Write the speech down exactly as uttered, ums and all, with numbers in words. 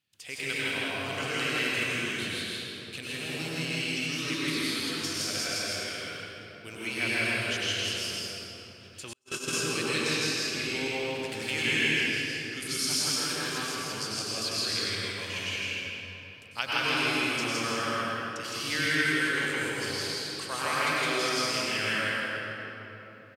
taken upon can only be truly successful when we have Christians to listen to witness people, communities who suffer the consequences of less great emotion. I believe it's our to hear their voice cry to us in their